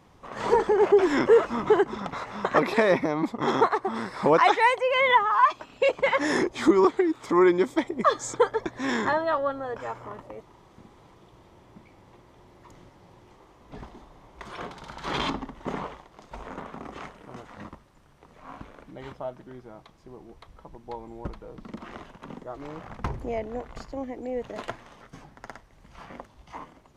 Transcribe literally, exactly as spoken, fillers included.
Okay, um, what I tried to get it high. You literally threw it in your face. I only got one little drop on my face. Negative five degrees out. See what a cup of boiling water does. Got me? Yeah, no, just don't hit me with it.